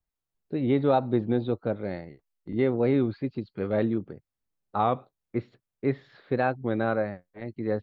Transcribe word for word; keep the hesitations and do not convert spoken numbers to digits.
तो ये जो आप बिजनेस जो कर रहे हैं, ये वही उसी चीज पे, वैल्यू पे। आप इस इस फिराक में ना रहे हैं कि जैसे